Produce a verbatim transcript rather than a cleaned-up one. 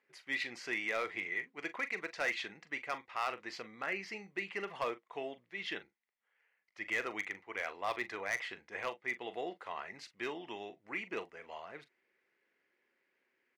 It's Vision C E O here with a quick invitation to become part of this amazing beacon of hope called Vision. Together we can put our love into action to help people of all kinds build or rebuild their lives